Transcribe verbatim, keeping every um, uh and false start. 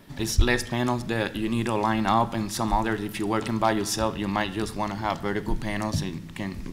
It's less panels that you need to line up, and some others, if you're working by yourself, you might just want to have vertical panels and can